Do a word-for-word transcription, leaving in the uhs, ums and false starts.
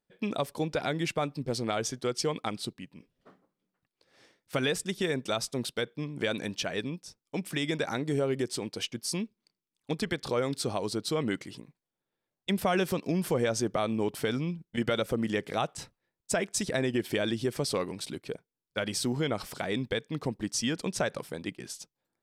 aufgrund der angespannten Personalsituation anzubieten. Verlässliche Entlastungsbetten wären entscheidend, um pflegende Angehörige zu unterstützen und die Betreuung zu Hause zu ermöglichen. Im Falle von unvorhersehbaren Notfällen, wie bei der Familie Gratt, zeigt sich eine gefährliche Versorgungslücke, da die Suche nach freien Betten kompliziert und zeitaufwendig ist.